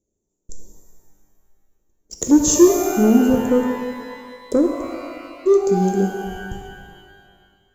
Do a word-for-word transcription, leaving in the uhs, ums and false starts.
Включи музыку топ недели.